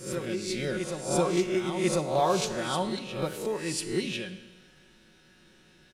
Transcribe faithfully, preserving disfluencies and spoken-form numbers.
So, it, it, it's, a large so it, it, it's a large round, but for its region,